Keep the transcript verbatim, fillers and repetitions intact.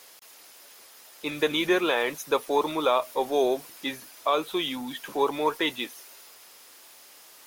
In the Netherlands, the formula "awoog" is also used for mortgages.